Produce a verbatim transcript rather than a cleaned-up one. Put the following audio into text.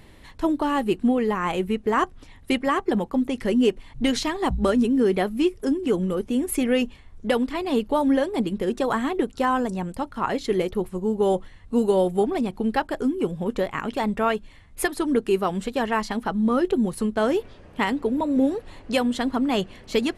Thông qua việc mua lại Viplab, Viplab là một công ty khởi nghiệp được sáng lập bởi những người đã viết ứng dụng nổi tiếng Siri. Động thái này của ông lớn ngành điện tử châu Á được cho là nhằm thoát khỏi sự lệ thuộc vào Google. Google vốn là nhà cung cấp các ứng dụng hỗ trợ ảo cho Android. Samsung được kỳ vọng sẽ cho ra sản phẩm mới trong mùa xuân tới. Hãng cũng mong muốn dòng sản phẩm này sẽ giúp